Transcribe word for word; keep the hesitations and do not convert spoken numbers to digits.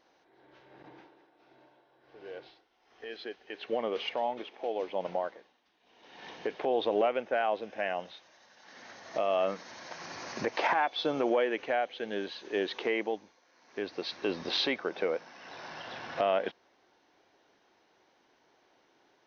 to this is it, it's one of the strongest pullers on the market. It pulls eleven thousand pounds. Uh, the capstan, the way the capstan is, is cabled is the, is the secret to it. Uh, it's